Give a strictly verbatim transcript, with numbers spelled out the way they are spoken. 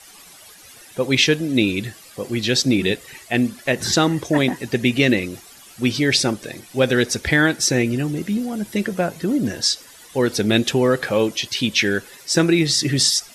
but we shouldn't need, but we just need it. And at some point at the beginning, we hear something, whether it's a parent saying, you know, maybe you want to think about doing this, or it's a mentor, a coach, a teacher, somebody who's, who's